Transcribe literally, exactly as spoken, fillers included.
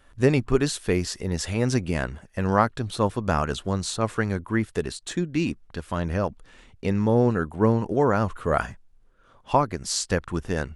Then he put his face in his hands again and rocked himself about as one suffering a grief that is too deep to find help in moan or groan or outcry. Hawkins stepped within.